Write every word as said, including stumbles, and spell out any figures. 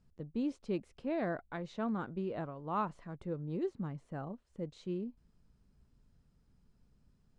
"The beast takes care I shall not be at a loss how to amuse myself," said she.